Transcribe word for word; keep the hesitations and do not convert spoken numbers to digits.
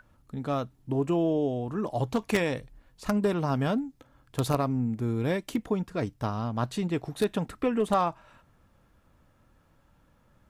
그러니까 노조를 어떻게 상대를 하면 저 사람들의 키포인트가 있다. 마치 이제 국세청 특별조사